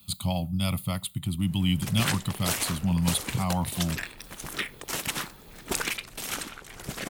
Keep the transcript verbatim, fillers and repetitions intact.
is called net effects because we believe that network effects is one of the most powerful